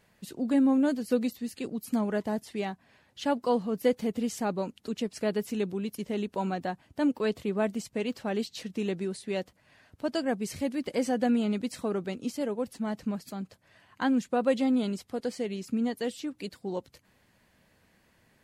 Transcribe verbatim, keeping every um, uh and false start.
ის უგემოვნოდ ზოგისთვის კი უცნაურად აცვია. შავ კოლჰოძზე თეთრი საბო, ტუჩებს გადაცილებული წითელი პომადა და მკვეთრი ვარდისფერი თვალის ჩრდილები უსვიათ. ფოტოგრაფის ხედვით ეს ადამიანები ცხოვრობენ ისე როგორც მათ მოსწონთ. ანუშ ბაბაჯანიანის ფოტოსერიის მინაწერში ვკითხულობთ.